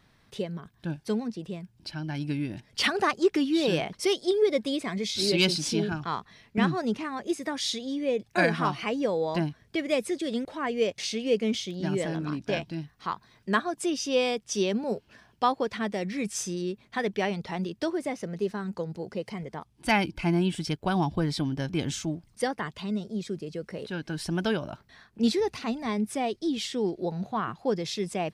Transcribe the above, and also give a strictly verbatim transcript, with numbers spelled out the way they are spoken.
天嘛，对，总共几天？长达一个月，长达一个月耶！所以音乐的第一场是十月十七号啊，然后你看哦，一直到十一月二号还有哦，对，对不对？这就已经跨越十月跟十一月了嘛，对对。好，然后这些节目。包括他的日期、他的表演团体都会在什么地方公布？可以看得到，在台南艺术节官网或者是我们的脸书，只要打台南艺术节就可以，就都什么都有了。你觉得台南在艺术文化或者是在